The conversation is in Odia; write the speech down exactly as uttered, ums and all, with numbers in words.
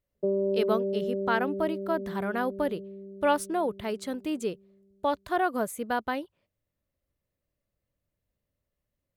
ଏବଂ ଏହି ପାରମ୍ପରିକ ଧାରଣା ଉପରେ ପ୍ରଶ୍ନ ଉଠାଇଛନ୍ତି ଯେ ପଥର ଘଷିବା ପାଇଁ